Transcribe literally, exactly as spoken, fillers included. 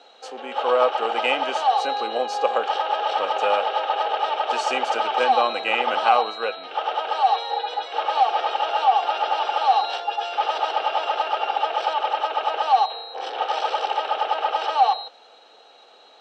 This will be corrupt, or the game just simply won't start. But uh, just seems to depend on the game and how it was written.